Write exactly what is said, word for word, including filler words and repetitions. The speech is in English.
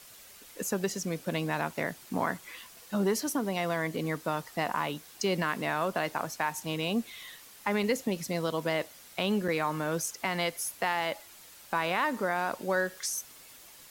so this is me putting that out there more. Oh, this was something I learned in your book that I did not know, that I thought was fascinating. I mean, this makes me a little bit angry almost. And it's that Viagra works